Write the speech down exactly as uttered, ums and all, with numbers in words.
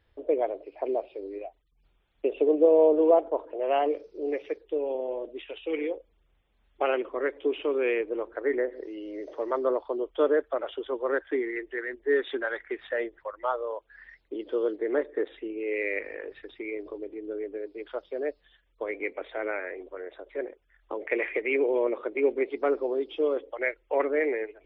garantizar la seguridad. En segundo lugar, pues generar un efecto disuasorio para el correcto uso de, de los carriles, y informando a los conductores para su uso correcto, y evidentemente si una vez que se ha informado y todo el tema este sigue se siguen cometiendo evidentemente infracciones, pues hay que pasar a imponer sanciones. Aunque el objetivo, el objetivo principal, como he dicho, es poner orden en